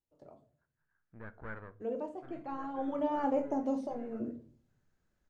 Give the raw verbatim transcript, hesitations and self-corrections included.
otro. De acuerdo. Lo que pasa es que cada una de estas dos son